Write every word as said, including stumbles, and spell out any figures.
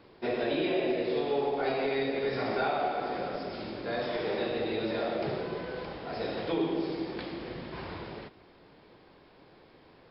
Y eso hay que resaltar, o sea, las dificultades que se hayan tenido hacia, hacia el futuro.